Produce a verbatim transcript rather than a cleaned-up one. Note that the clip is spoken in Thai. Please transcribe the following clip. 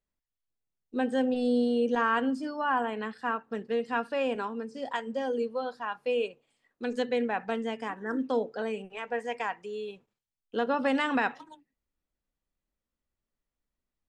มันจะมีร้านชื่อว่าอะไรนะคะเหมือนเป็นคาเฟ่เนาะมันชื่อ Under River Cafe มันจะเป็นแบบบรรยากาศน้ำตกอะไรอย่างเงี้ยบรรยากาศดีแล้วก็ไปนั่งแบบ